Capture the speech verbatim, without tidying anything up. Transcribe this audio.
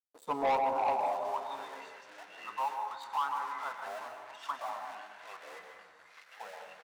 Some more than four years, the vote was finally opened in twenty